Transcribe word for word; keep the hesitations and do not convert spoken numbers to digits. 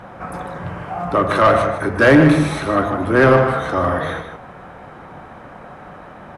dat ik graag denk, graag ontwerp, graag